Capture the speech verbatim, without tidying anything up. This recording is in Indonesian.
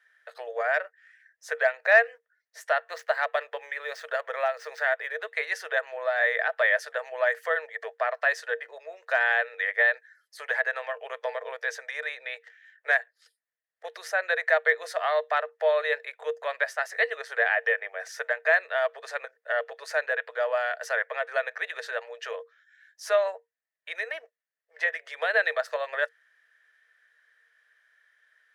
keluar, sedangkan status tahapan pemilu yang sudah berlangsung saat ini tuh kayaknya sudah mulai apa ya, sudah mulai firm gitu. Partai sudah diumumkan, ya kan, sudah ada nomor urut nomor urutnya sendiri nih. Nah, putusan dari K P U soal parpol yang ikut kontestasi kan juga sudah ada nih Mas. Sedangkan uh, putusan uh, putusan dari pegawai sorry pengadilan negeri juga sudah muncul. So ini nih jadi gimana nih Mas kalau ngeliat